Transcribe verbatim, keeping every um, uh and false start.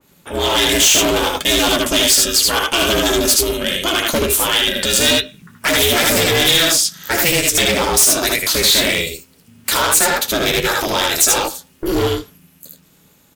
why it has shown up in other places other than this movie, but I couldn't find it. Does it? I mean, I think it is. I think it's maybe almost like a cliche concept, but maybe not the line itself. Mm-hmm.